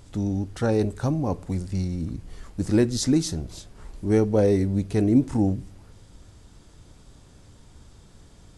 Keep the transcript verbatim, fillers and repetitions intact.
to try and come up with the with legislations whereby we can improve